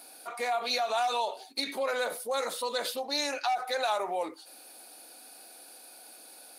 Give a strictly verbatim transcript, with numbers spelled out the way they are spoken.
que había dado y por el esfuerzo de subir a aquel árbol.